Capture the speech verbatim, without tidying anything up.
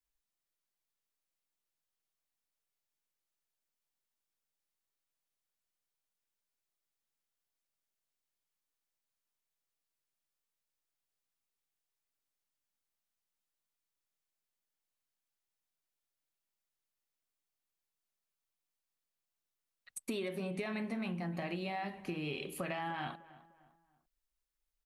Sí, definitivamente me encantaría que fuera